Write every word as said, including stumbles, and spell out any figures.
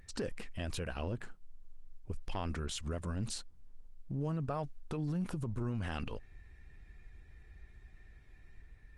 "Stick," answered Alec, with ponderous reverence. "One about the length of a broom handle."